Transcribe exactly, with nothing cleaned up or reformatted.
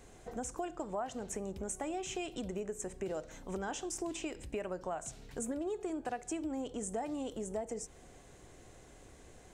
Насколько важно ценить настоящее и двигаться вперед, в нашем случае в первый класс. Знаменитые интерактивные издания издательств